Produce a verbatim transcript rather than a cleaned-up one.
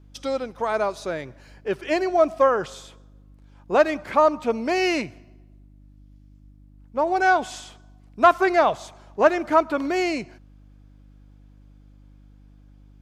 stood and cried out, saying, if anyone thirsts, let him come to me. No one else. Nothing else. Let him come to me.